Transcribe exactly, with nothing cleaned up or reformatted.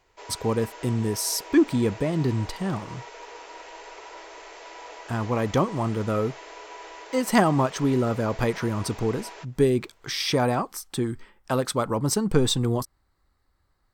squatteth in this spooky abandoned town. Uh, what I don't wonder though is how much we love our Patreon supporters. Big shout outs to Alex White Robinson, person who wants